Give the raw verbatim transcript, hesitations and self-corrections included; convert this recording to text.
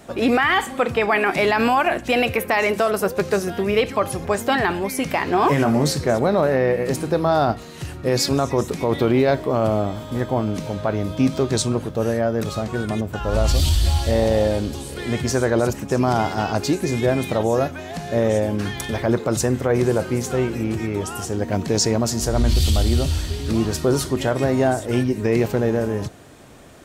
Y más porque, bueno, el amor tiene que estar en todos los aspectos de tu vida y, por supuesto, en la música, ¿no? En la música. Bueno, eh, este tema es una co coautoría uh, mira, con, con Parientito, que es un locutor allá de Los Ángeles, mando un fuerte abrazo. Eh, le quise regalar este tema a, a Chiquis el día de nuestra boda. Eh, la jalé para el centro ahí de la pista y, y, y este, se le canté, se llama Sinceramente Tu Marido. Y después de escucharla, ella, ella, de ella fue la idea de...